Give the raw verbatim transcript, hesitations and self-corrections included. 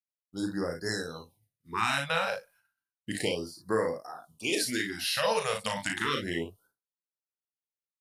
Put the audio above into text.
They'd be like, damn, mine not? Because, bro, I, this nigga sure enough don't think I'm him.